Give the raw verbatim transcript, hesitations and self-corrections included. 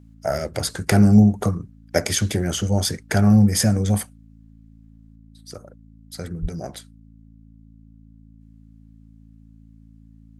Euh, parce que qu'allons-nous, comme la question qui revient souvent, c'est qu'allons-nous laisser à nos enfants? Ça, ça, je me le demande.